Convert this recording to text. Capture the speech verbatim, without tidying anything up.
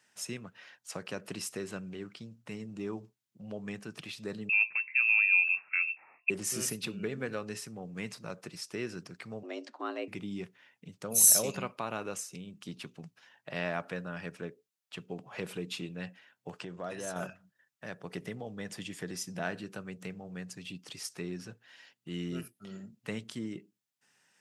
cima, só que a tristeza meio que entendeu o momento triste dele. Ele se sentiu bem melhor nesse momento da tristeza do que o momento com alegria. Então, Sim. é outra parada assim que, tipo, é a pena refle- tipo, refletir, né? Porque vale a... É, porque tem momentos de felicidade e também tem momentos de tristeza. E uhum. tem que